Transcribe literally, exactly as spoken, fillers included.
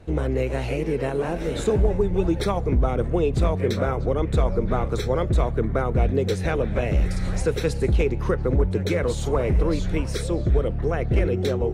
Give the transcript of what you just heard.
My nigga hate it, I love it. So what we really talking about if we ain't talking about what I'm talking about? Cause what I'm talking about got niggas hella bags. Sophisticated crippin' with the ghetto swag. Three-piece suit with a black and a yellow